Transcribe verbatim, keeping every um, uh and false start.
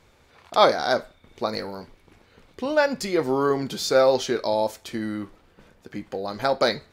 Oh yeah, I have plenty of room. Plenty of room to sell shit off to the people I'm helping.